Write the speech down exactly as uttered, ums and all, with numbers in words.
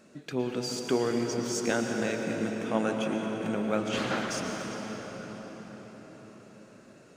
He told us stories of Scandinavian mythology in a Welsh accent.